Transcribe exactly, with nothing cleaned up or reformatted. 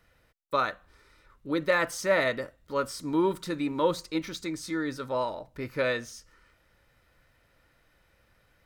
But with that said, let's move to the most interesting series of all, because